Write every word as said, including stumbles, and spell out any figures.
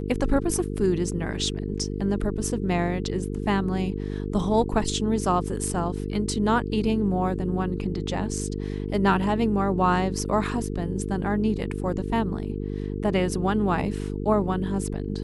If the purpose of food is nourishment, and the purpose of marriage is the family, the whole question resolves itself into not eating more than one can digest, and not having more wives or husbands than are needed for the family, that is, one wife or one husband.